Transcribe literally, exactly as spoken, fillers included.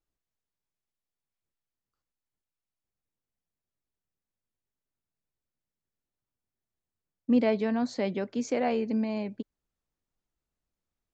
Mira, yo no sé, yo quisiera irme